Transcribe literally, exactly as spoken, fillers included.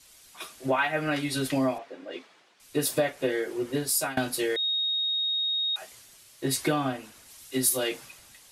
Why haven't I used this more often? Like, this Vector with this silencer, this gun is like